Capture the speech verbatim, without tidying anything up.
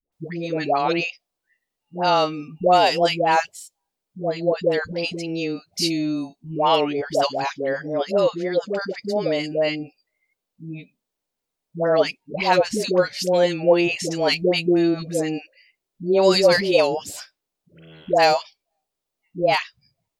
human body. Um, but, like, that's, like, what they're painting you to model yourself after. You're like, oh, if you're the perfect woman, then you, or, like, have a super slim waist and, like, big boobs, and you always wear heels. So, yeah.